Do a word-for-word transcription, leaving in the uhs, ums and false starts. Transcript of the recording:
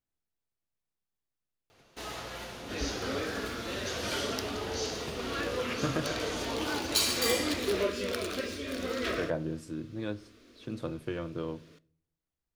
的感觉是那个宣传的费用都